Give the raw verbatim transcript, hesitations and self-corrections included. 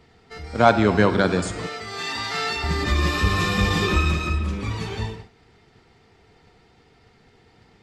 Radio Beograd Esko.